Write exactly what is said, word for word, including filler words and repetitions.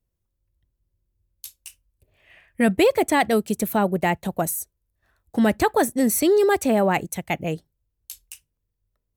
Rebecca ta ɗauki tufa guda takwas, kuma takwas ɗin sun yi mata yawa ita kaɗai.